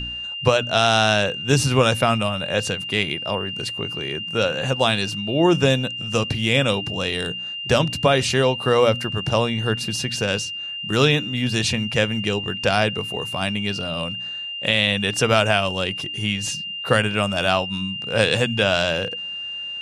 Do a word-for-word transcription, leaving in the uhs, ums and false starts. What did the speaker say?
But uh, this is what I found on S F Gate. I'll read this quickly. The headline is "More Than the Piano Player, Dumped by Sheryl Crow After Propelling Her to Success. Brilliant musician Kevin Gilbert died before finding his own." And it's about how like he's credited on that album. And uh,